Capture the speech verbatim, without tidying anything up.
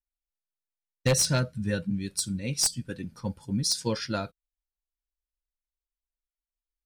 Deshalb werden wir zunächst über den Kompromissvorschlag